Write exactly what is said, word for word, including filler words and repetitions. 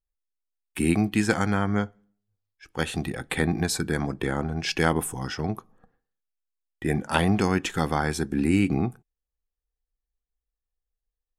Gegen diese Annahme sprechen die Erkenntnisse der modernen Sterbeforschung, die in eindeutiger Weise belegen,